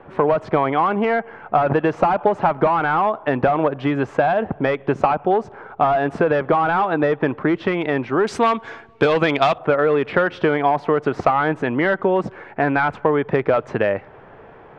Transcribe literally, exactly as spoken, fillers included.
for what's going on here. Uh, the disciples have gone out and done what Jesus said, make disciples. Uh, and so they've gone out and they've been preaching in Jerusalem, building up the early church, doing all sorts of signs and miracles. And that's where we pick up today.